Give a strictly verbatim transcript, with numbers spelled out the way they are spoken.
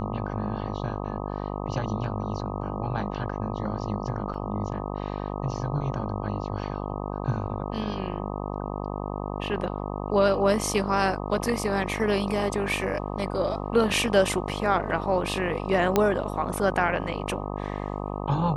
里面可能还算比较营养的一种吧。我买它可能主要是有这个考虑在，但其实味道的话也就还好。嗯，是的，我我喜欢我最喜欢吃的应该就是那个乐事的薯片儿，然后是原味儿的黄色袋儿的那一种。哦，